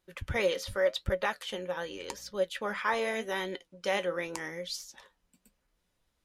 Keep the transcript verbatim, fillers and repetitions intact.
praise for its production values, which were higher than Dead Ringers.